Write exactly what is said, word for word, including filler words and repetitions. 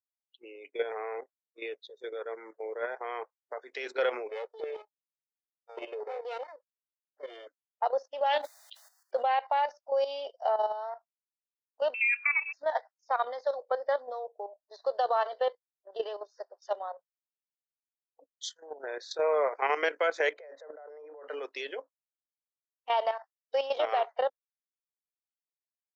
ठीक है, हाँ। ये अच्छे से गर्म हो रहा है, हाँ काफी तेज गर्म हो गया। हम्म, हो गया ना। हम्म, अब उसके बाद तुम्हारे पास कोई आ, कोई इसमें सामने से ऊपर की तरफ नोक हो जिसको दबाने पे गिरे उससे कुछ सामान। अच्छा ऐसा। हाँ मेरे पास है, केचप डालने की बोतल होती है जो। है ना, तो ये जो हाँ बैटर